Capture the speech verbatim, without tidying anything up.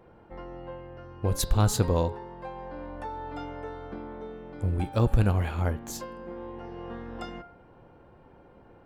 what's possible when we open our hearts